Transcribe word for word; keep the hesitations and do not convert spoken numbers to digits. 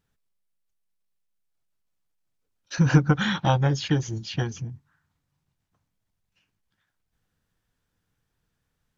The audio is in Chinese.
啊，那确实确实，